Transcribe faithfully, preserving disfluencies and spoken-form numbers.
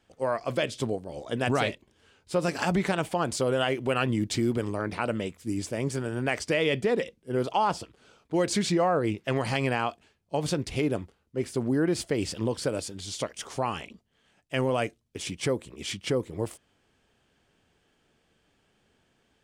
or a vegetable roll, and that's right. it. So I was like, that'd be kind of fun. So then I went on YouTube and learned how to make these things. And then the next day I did it. And it was awesome. But we're at Sushiari and we're hanging out. All of a sudden, Tatum makes the weirdest face and looks at us and just starts crying. And we're like, is she choking? Is she choking? We're